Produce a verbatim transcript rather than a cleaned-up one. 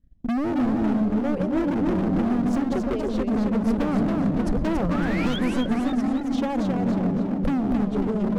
No, no, it's such a big ship, it's gone, it's gone, it's shadow,